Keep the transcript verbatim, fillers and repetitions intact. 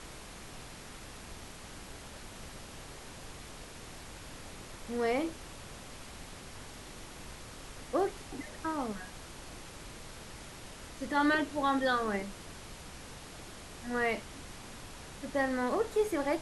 Ouais. Ok, d'accord. C'est un mal pour un bien, ouais. Ouais, totalement. Ok, c'est vrai.